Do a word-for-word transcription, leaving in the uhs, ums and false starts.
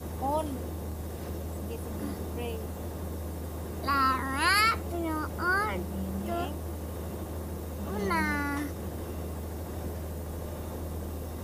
On. Sige, sige. Pray. Salamat, Pinoon. Una.